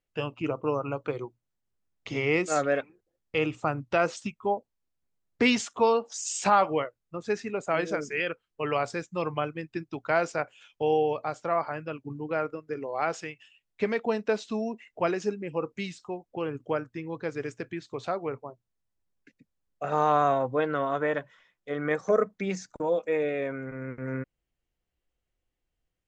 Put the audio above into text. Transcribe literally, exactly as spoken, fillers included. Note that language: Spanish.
tengo que ir a probarla a Perú, que A es ver, el fantástico Pisco Sour. No sé si lo sabes uh, hacer o lo haces normalmente en tu casa o has trabajado en algún lugar donde lo hacen. ¿Qué me cuentas tú? ¿Cuál es el mejor pisco con el cual tengo que hacer este Pisco Sour, Juan? ah, bueno, a ver, el mejor pisco, em,